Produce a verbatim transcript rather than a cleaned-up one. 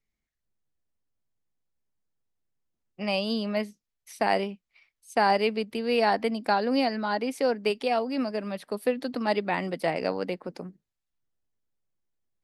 नहीं, मैं सारे सारे बीती हुई यादें निकालूंगी अलमारी से और देके आऊंगी मगरमच्छ को, फिर तो तुम्हारी बैंड बजाएगा वो, देखो तुम।